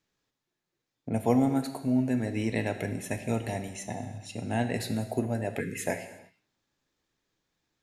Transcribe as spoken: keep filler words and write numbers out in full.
La forma más común de medir el aprendizaje organizacional es una curva de aprendizaje.